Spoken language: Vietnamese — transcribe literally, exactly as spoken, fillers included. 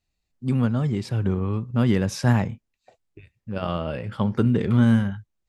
Nhưng mà nói vậy sao được, nói vậy là sai. Rồi không tính điểm ha.